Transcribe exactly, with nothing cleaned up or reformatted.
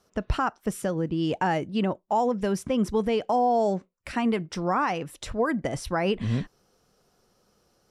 the pop facility, uh, you know, all of those things. Well, they all kind of drive toward this, right? Mm-hmm.